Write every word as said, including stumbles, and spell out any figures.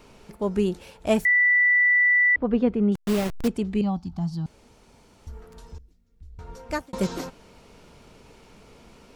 εκπομπή F... εκπομπή για την υγεία και την ποιότητα ζωής. Κάθε τέτοιο.